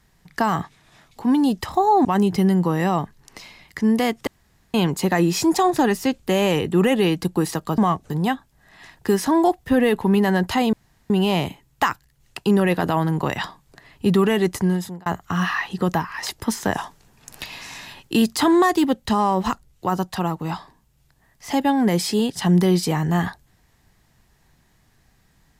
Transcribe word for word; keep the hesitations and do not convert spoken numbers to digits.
고민이 더 많이 되는 거예요. 근데 제가 이 신청서를 쓸 때 노래를 듣고 있었거든요. 그 선곡표를 고민하는 타이밍에 딱 이 노래가 나오는 거예요. 이 노래를 듣는 순간 아 이거다 싶었어요. 이 첫 마디부터 확 와닿더라고요. 새벽 네 시 잠들지 않아.